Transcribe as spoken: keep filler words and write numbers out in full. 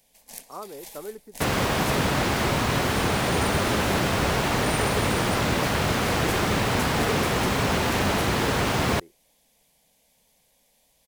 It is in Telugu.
ఆమె తమిళ చిత్ర